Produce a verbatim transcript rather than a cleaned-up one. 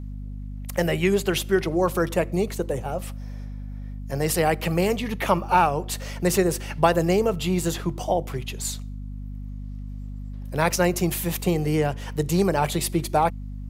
And they use their spiritual warfare techniques that they have. And they say, I command you to come out. And they say this, by the name of Jesus who Paul preaches. In Acts nineteen fifteen, the, uh, the demon actually speaks back.